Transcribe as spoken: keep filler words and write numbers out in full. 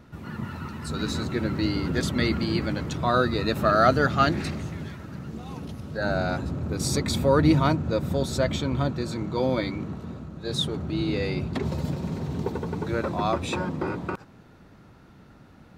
So this is going to be, this may be even a target. If our other hunt, the, the six forty hunt, the full section hunt isn't going, this would be a good option.